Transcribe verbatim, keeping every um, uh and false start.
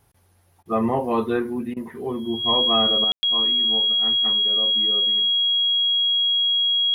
و ما قادر بودیم که الگوها و روندهایی واقعاً همگرا بیابیم